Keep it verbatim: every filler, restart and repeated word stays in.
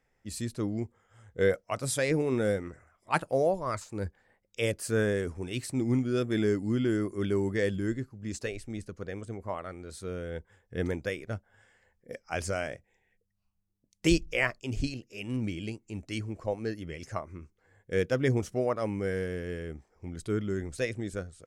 i sidste uge. Øh, og der sagde hun øh, ret overraskende, at øh, hun ikke sådan uden videre ville udelukke, at Løkke kunne blive statsminister på Danmarksdemokraternes øh, mandater. Øh, altså, det er en helt anden melding, end det hun kom med i valgkampen. Øh, der blev hun spurgt, om øh, hun ville støtte Løkke som statsminister. Så